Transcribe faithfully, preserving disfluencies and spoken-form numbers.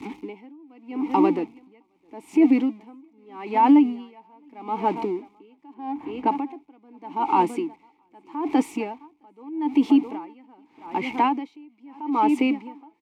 नेहरू वर्यम् अवदत् तस्य विरुद्धं न्यायालयीयः क्रमः तु एकः कपटप्रबन्धः आसीत् तथा तस्य पदोन्नतिः प्रायः अष्टादशेभ्यः मासेभ्यः